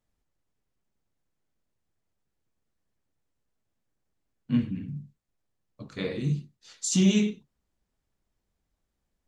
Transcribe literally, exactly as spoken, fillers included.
Ujú, ok. Sí,